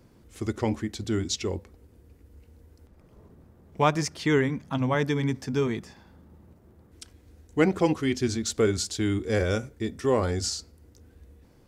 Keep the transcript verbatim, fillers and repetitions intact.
for the concrete to do its job. What is curing and why do we need to do it? When concrete is exposed to air, it dries.